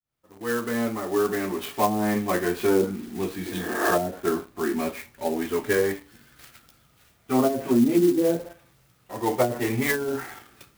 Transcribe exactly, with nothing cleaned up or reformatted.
The wear band, my wear band was fine. Like I said, unless these things are cracked, they're pretty much always okay. Don't actually need it yet. I'll go back in here,